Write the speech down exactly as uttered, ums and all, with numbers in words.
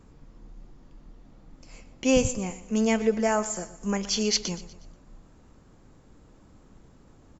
песня меня влюблялся в мальчишки